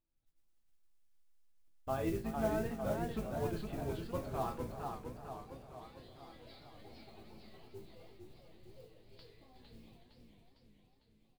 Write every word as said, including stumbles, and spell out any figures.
Eidesignale zum Audiosynchros übertragen.